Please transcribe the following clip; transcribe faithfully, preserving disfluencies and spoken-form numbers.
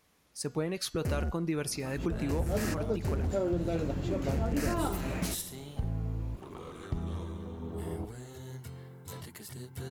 Se pueden explotar con diversidad de cultivo hortícola.